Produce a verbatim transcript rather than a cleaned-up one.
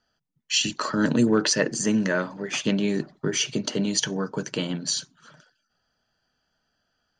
She currently works at Zynga, where she continue, where she continues to work with games.